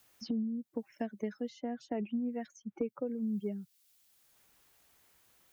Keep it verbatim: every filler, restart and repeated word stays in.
États-Unis pour faire des recherches à l'Université Columbia.